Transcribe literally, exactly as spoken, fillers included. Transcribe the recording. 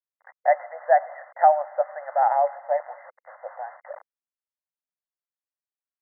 That just means that can just tell us something about how discipleship is defined.